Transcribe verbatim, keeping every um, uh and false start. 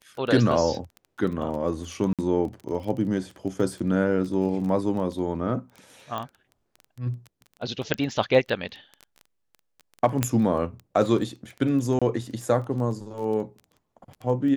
Oder ist das Genau, ah, genau. Also schon so äh, hobbymäßig, professionell, so mal so, mal so, ne? ah. Hm. Also du verdienst auch Geld damit. Ab und zu mal. Also ich, ich bin so, ich, ich sage immer so, Hobby